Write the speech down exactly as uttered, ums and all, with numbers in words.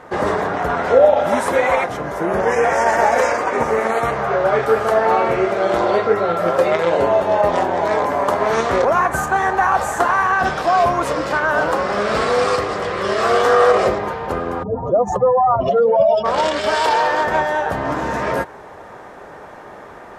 Well, I'd stand outside at closing time, just to watch her walk on past.